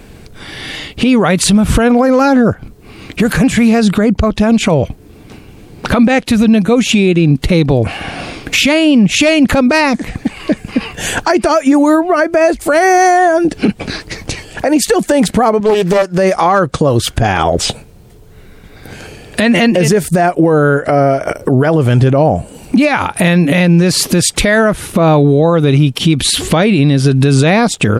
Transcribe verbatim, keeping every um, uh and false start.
He writes him a friendly letter. Your country has great potential. Come back to the negotiating table. Shane, Shane, come back. I thought you were my best friend. And he still thinks probably that they are close pals. And, and As it, if that were uh, relevant at all. Yeah, and, and this, this tariff uh, war that he keeps fighting is a disaster.